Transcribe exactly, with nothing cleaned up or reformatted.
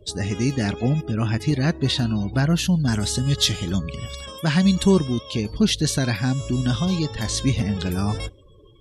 هدیه در قم به راحتی رد بشن و براشون مراسم چهلم گرفتن و همینطور بود که پشت سر هم دونه های تسبیح انقلاب